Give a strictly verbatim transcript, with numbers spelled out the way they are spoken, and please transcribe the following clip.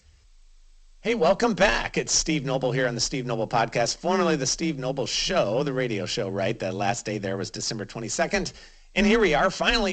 Hey, welcome back. It's Steve Noble here on the Steve Noble Podcast, formerly the Steve Noble Show, the radio show, right? The last day there was December twenty-second. And here we are finally